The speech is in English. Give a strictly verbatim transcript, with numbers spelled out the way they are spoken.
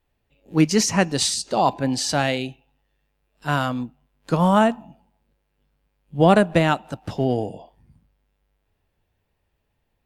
we just had to stop and say, um, God, what about the poor?